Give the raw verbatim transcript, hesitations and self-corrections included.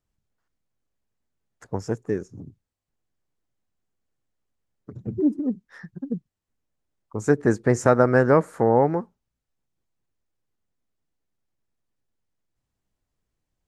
Com certeza. Com certeza. Pensar da melhor forma.